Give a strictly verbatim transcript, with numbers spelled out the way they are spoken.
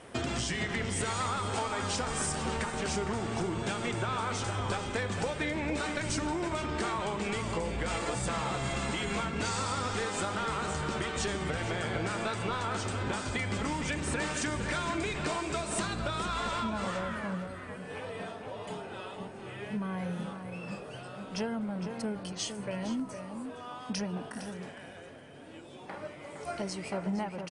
Živim za onaj čas kad ćeš ruku da mi daš, da te vodim, da te čuvam kao nikoga do sad. Ima nade za nas, bit će vremena da znaš, da ti pružim sreću kao nikom do sada. My German Turkish friend, drink as you have never